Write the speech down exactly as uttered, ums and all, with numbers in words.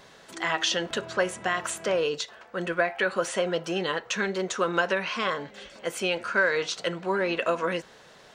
Action took place backstage when director Jose Medina turned into a mother hen as he encouraged and worried over his